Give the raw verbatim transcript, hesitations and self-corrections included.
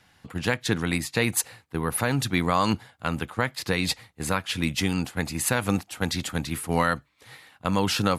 projected release dates, they were found to be wrong, and the correct date is actually June twenty-seventh, twenty twenty-four. A motion of